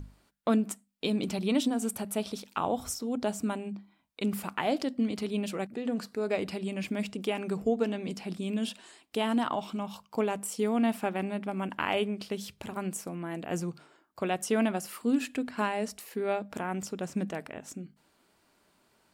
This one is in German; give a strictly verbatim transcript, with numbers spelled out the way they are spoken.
Und im Italienischen ist es tatsächlich auch so, dass man in veraltetem Italienisch oder Bildungsbürger-Italienisch, möchte gern gehobenem Italienisch gerne auch noch Colazione verwendet, wenn man eigentlich Pranzo meint. Also Colazione, was Frühstück heißt, für Pranzo das Mittagessen.